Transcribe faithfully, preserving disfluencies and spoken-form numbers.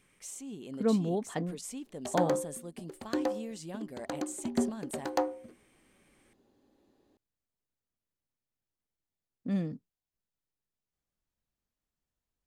그럼 뭐 반... 어. 음.